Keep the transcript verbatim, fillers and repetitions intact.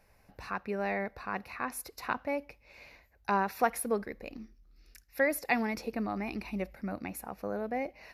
popular podcast topic, uh, flexible grouping. First, I want to take a moment and kind of promote myself a little bit.